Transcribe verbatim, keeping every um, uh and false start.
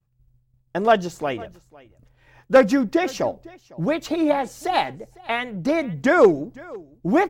and legislative. The judicial, which he has said and did do with